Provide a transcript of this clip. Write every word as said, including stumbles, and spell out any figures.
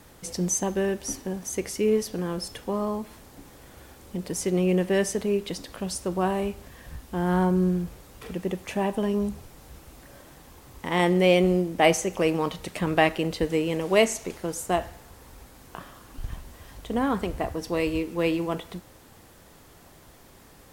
Based in the suburbs for six years when I was twelve. Went to Sydney University, just across the way. Um, did a bit of travelling. And then basically wanted to come back into the inner west because that, I don't know, I think that was where you where you wanted to